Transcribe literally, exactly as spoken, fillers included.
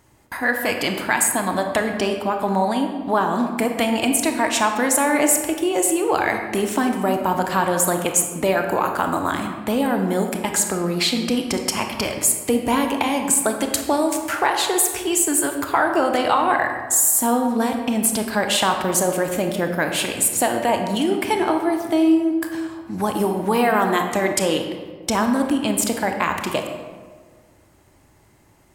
Perfect. Impress them on the third date guacamole? Well, good thing Instacart shoppers are as picky as you are. They find ripe avocados like it's their guac on the line. They are milk expiration date detectives. They bag eggs like the twelve precious pieces of cargo they are. So let Instacart shoppers overthink your groceries so that you can overthink what you'll wear on that third date. Download the Instacart app to get